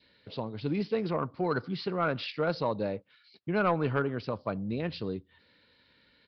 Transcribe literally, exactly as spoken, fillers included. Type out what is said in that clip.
longer. So these things are important. If you sit around and stress all day, you're not only hurting yourself financially,